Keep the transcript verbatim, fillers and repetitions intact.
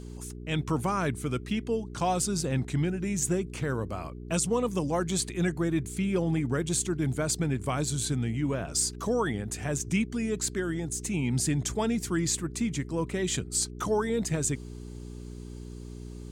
and provide for the people, causes, and communities they care about. As one of the largest integrated fee-only registered investment advisors in the U S, Corient has deeply experienced teams in twenty-three strategic locations. Corient has